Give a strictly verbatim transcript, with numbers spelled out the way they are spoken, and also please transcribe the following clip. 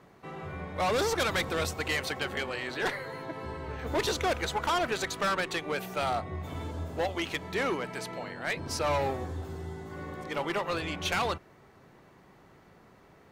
Well, this is going to make the rest of the game significantly easier. Which is good, because we're kind of just experimenting with uh, what we can do at this point, right? So, you know, we don't really need challenge.